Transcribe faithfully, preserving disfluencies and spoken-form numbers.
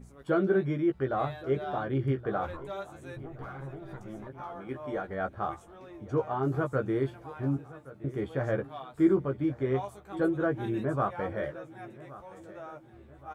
चंद्रगिरी किला एक तारीखी किला है। तामीर किया गया था, जो आंध्र प्रदेश हिंद के शहर तिरुपति के चंद्रगिरी में वाक़ है।